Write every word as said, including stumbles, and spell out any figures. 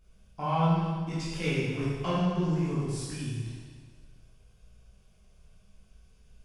On it came with unbelievable speed.